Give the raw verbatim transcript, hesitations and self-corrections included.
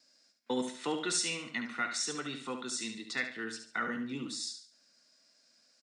Both focusing and proximity focusing detectors are in use.